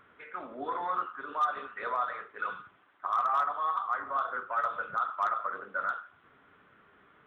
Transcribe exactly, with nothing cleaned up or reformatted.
இன்றைக்கு ஒவ்வொரு திருமாலின் தேவாலயத்திலும் சாதாரணமாக ஆழ்வார்கள் பாடல்கள் தான் பாடப்படுகின்றன.